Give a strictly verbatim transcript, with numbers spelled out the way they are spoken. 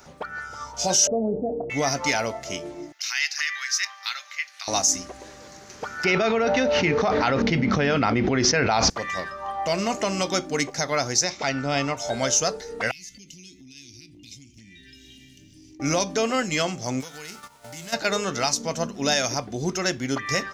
সষ্টম হৈছে গুৱাহাটী আৰক্ষী ঠায়ে ঠায়ে বহিছে আৰক্ষীৰ তালাচী কেইবাগৰাকীও শীৰ্ষ আৰক্ষী বিষয়াও নামি পৰিছে ৰাজপথত তন্ন তন্নকৈ পৰীক্ষা কৰা হৈছে সান্ধ্য আইনৰ সময়ছোৱাত ৰাজপথলৈ ওলাই অহা লকডাউনৰ নিয়ম ভংগ কৰি বিনা কাৰণত ৰাজপথত ওলাই অহা বহুতৰে বিৰুদ্ধে